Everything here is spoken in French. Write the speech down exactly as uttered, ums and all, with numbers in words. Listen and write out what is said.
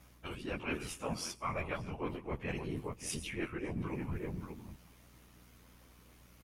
Vie à brève distance par la gare de Rhodes-Bois-Perrier, située rue Léon Blum.